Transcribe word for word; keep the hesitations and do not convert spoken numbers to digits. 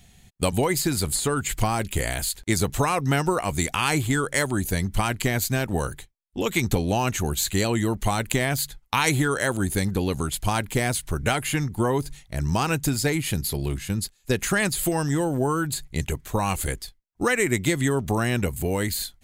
The Voices of Search podcast is a proud member of the I Hear Everything podcast network. Looking to launch or scale your podcast? I Hear Everything delivers podcast production, growth, and monetization solutions that transform your words into profit. Ready to give your brand a voice?